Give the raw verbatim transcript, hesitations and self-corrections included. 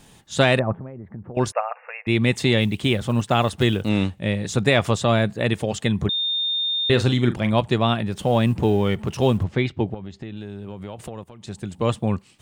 så er det automatisk en false start, fordi det er med til at indikere, så nu starter spillet. Mm. Øh, så derfor så er, er det forskellen på det. Det jeg så lige vil bringe op, det var, at jeg tror inde på, på tråden på Facebook, hvor vi, stillede, hvor vi opfordrer folk til at stille spørgsmål,